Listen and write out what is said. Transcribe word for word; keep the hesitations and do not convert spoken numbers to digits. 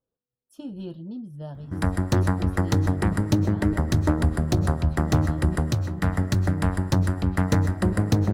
Ttidiren imezdaɣ-is.